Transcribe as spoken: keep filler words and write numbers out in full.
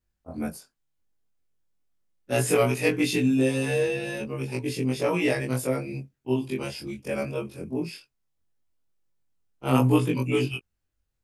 عامة. بس ما بتحبش ال ما بتحبش المشاوي يعني مثلا بولتي مشوي الكلام ده ما بتحبوش؟ انا البولتي ماكلوش.